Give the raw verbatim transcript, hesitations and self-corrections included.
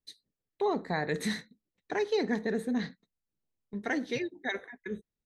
Pô, cara, pra que carteira assinada? Pra que eu quero carteira?